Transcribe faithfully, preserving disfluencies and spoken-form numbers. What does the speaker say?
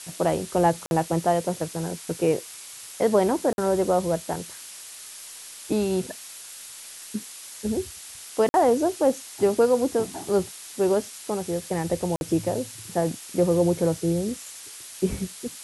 por ahí con la, con la cuenta de otras personas, porque es bueno, pero no lo llego a jugar tanto. Y ujú, fuera de eso, pues yo juego mucho los juegos conocidos generalmente como chicas, o sea, yo juego mucho los Sims.